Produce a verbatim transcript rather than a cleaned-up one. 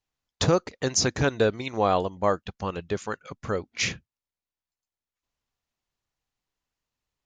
Took and Secunda meanwhile embarked upon a different approach.